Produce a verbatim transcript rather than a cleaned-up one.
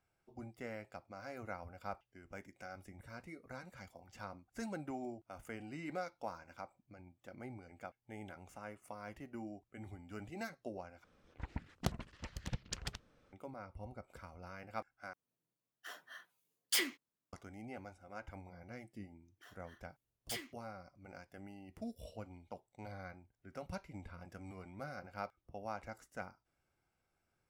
กุญแจกลับมาให้เรานะครับหรือไปติดตามสินค้าที่ร้านขายของชำซึ่งมันดูเฟรนลี่มากกว่านะครับมันจะไม่เหมือนกับในหนังไซไฟที่ดูเป็นหุ่นยนต์ที่น่ากลัวนะครับมันก็มาพร้อมกับข่าวร้ายนะครับหากตัวนี้เนี่ยมันสามารถทำงานได้จริงเราจะพบว่ามันอาจจะมีผู้คนตกงานหรือต้องพัดถิ่นฐานจำนวนมากนะครับเพราะว่าทักษะ